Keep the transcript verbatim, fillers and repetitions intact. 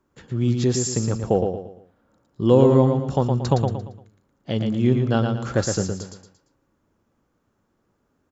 Regis Singapore, Lorong Pontong, and Yunnan Crescent.